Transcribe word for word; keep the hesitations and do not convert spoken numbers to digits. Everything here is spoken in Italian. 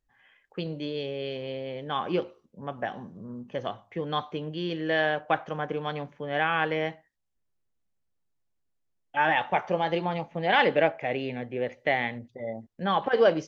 Quindi no, io, vabbè, mm, che so, più Notting Hill, quattro matrimoni e un funerale. Vabbè, quattro matrimoni e un funerale, però è carino, è divertente. No, poi tu hai visto